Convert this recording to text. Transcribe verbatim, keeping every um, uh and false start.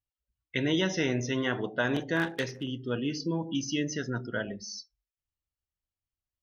En ella se enseña botánica, espiritualismo y ciencias naturales.